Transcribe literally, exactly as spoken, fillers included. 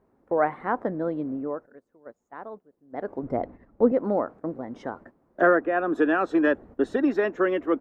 For a half a million New Yorkers who are saddled with medical debt. We'll get more from Glenn Schuck. Eric Adams announcing that the city's entering into a